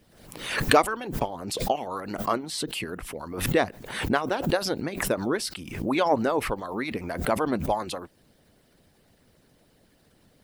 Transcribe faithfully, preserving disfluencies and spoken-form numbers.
Government bonds are an unsecured form of debt. Now, that doesn't make them risky. We all know from our reading that government bonds are